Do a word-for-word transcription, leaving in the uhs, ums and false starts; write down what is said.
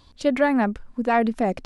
Chat rang up without effect.